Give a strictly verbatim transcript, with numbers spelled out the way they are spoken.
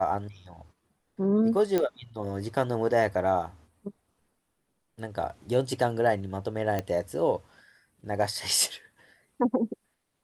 あんねんよ。で、うん。ごじゅうは見るの時間の無駄やから、なんかよじかんぐらいにまとめられたやつを流したりする。